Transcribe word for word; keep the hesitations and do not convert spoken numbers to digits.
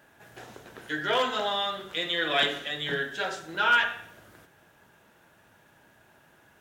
You're growing along in your life and you're just not